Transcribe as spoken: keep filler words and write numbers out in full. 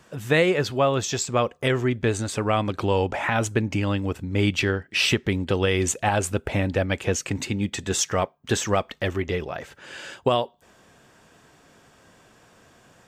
They, as well as just about every business around the globe, has been dealing with major shipping delays as the pandemic has continued to disrupt, disrupt everyday life. Well,